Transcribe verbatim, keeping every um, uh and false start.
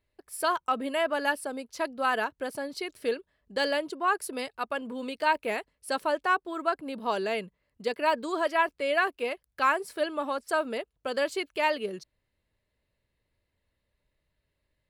सह अभिनय बला समीक्षक द्वारा प्रशंसित फिल्म द लंचबॉक्समे अपन भूमिकाकेँ सफलतापूर्वक निभौलनि, जकरा दू हजार तेरह के कांस फिल्म महोत्सवमे प्रदर्शित कयल गेल।